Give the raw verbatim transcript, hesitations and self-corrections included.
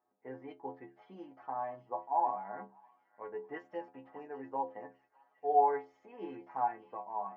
is equal to t times the r, or the distance between the resultant, or c times the r.